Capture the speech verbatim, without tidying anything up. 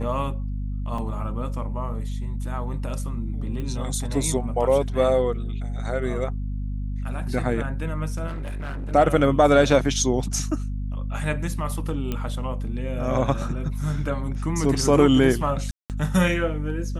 اه والعربيات أربعة وعشرين ساعة، وانت اصلا بالليل لو انت صوت نايم ما بتعرفش الزمارات بقى تنام. والهري ده. اه، على عكس دي احنا حقيقة. عندنا مثلا، احنا انت عارف ان عندنا من بعد العشاء مثلا مفيش صوت. احنا بنسمع صوت الحشرات اللي هي اه. لا- انت من قمة صرصار الهدوء الليل. بنسمع. ايوه بنسمع